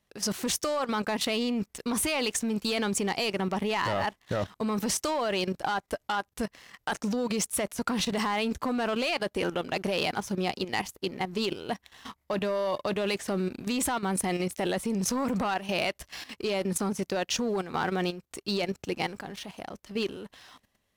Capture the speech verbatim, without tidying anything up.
så förstår man kanske inte, man ser liksom inte igenom sina egna barriärer. Ja, ja. Och man förstår inte att, att, att logiskt sett så kanske det här inte kommer att leda till de där grejerna som jag innerst inne vill. Och då, och då liksom visar man sen istället sin sårbarhet i en sån situation var man inte egentligen kanske helt vill.